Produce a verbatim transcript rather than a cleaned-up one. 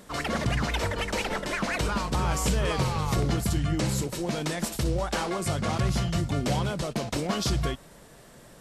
I said, focus to you. So for the next four hours I gotta hear you go on about the boring shit that